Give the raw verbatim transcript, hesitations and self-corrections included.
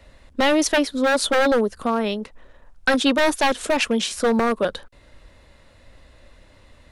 Mary's face was all swollen with crying, and she burst out afresh when she saw Margaret.